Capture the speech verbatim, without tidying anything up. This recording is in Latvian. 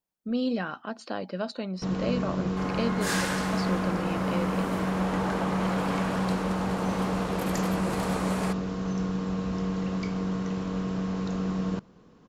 Mīļā, atstāju tev astoņdesmit eiro un ēdienu pēc pasūtamajiem ēdieniem.